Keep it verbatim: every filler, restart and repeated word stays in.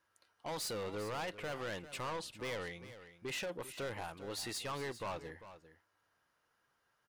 Also, the Right Reverend Charles Baring, Bishop of Durham was his younger brother.